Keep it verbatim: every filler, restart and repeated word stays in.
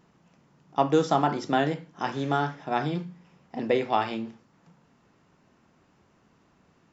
Abdul Samad Ismail Rahimah Rahim and Bey Hua Heng